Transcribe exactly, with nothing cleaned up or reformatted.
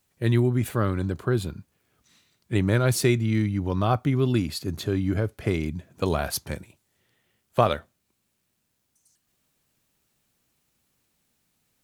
and you will be thrown in the prison. Amen, I say to you, you will not be released until you have paid the last penny. Father,